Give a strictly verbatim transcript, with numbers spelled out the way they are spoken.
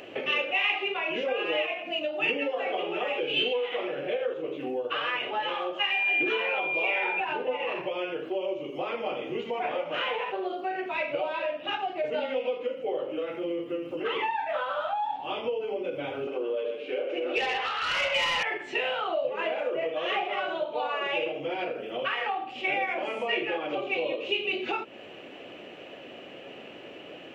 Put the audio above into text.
I vacuum. I you try. I clean the windows. You work I do on what nothing. I need. You work on your hair is what you work on. I, well, I, I don't care about that. You work on buying your clothes with my money. Who's my money? I have to look good if I go no. out in public or something. Who are you going to look good for if you don't have to look good for me? I don't know. I'm the only one that matters in a relationship. You know? Yeah, I matter too. You I, matter, but I have a wife. It don't matter, you know. I don't care. I'm sick of cooking. You keep me cooking.